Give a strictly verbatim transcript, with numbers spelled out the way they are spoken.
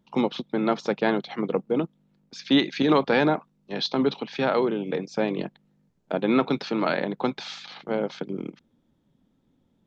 تكون مبسوط من نفسك يعني وتحمد ربنا. بس في في نقطة هنا يعني الشيطان بيدخل فيها قوي للإنسان يعني. لأن أنا كنت في الم... يعني كنت في في ال...